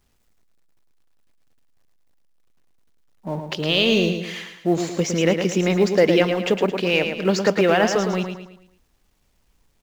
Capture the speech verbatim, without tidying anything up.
Ok. Uf, pues mira que sí me gustaría mucho porque los capibaras son muy